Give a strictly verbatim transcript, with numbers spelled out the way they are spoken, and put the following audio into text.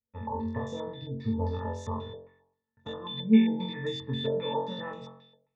Dann kommt was auf ihn zu, seine Aussage. Also, wie, worum die sich bestimmt geäußert haben,